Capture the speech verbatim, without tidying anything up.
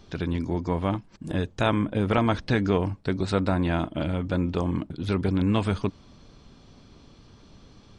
w terenie Głogowa. Tam w ramach tego, tego zadania będą zrobione nowe hotele.